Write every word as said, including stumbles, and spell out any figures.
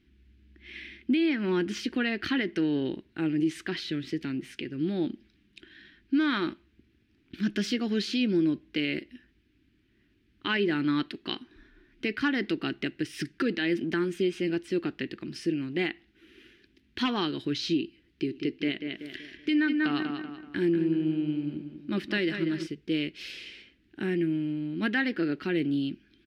で、もう私これ彼とあのディスカッションしてたんですけども、まあ私が欲しいものって愛だなとかで、彼とかってやっぱりすっごい男性性が強かったりとかもするので、パワーが欲しいって言ってて、でなんかあのー、まあふたりで話してて、あのー、まあ誰かが彼に